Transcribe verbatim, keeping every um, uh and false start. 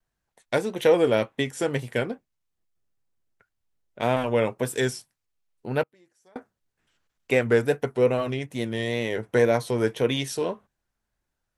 ¿Has escuchado de la pizza mexicana? Ah, bueno, pues es una pizza que en vez de pepperoni tiene pedazo de chorizo